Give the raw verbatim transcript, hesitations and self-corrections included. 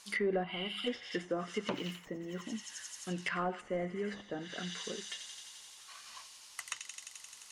Köhler-Helfrich besorgte die Inszenierung und Karl Caelius stand am Pult.